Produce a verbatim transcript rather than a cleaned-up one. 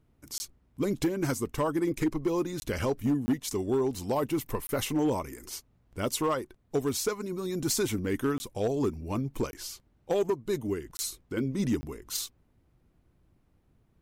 LinkedIn has the targeting capabilities to help you reach the world's largest professional audience. That's right. Over seventy million decision makers all in one place. All the big wigs and medium wigs.